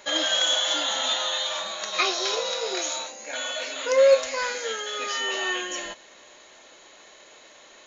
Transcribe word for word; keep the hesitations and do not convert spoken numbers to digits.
Ayun.